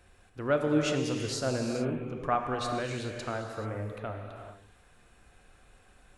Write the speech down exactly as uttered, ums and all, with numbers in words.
The revolutions of the sun and moon, the properest measures of time for mankind.